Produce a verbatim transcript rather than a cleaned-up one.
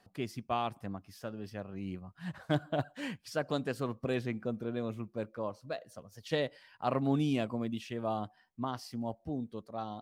che si parte, ma chissà dove si arriva, chissà quante sorprese incontreremo sul percorso. Beh, insomma, se c'è armonia, come diceva Massimo, appunto, tra